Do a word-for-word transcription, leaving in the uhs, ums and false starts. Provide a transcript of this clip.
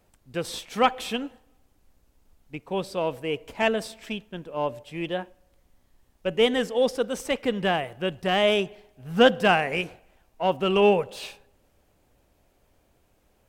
destruction because of their callous treatment of Judah. But then there's also the second day, the day, the day of the Lord.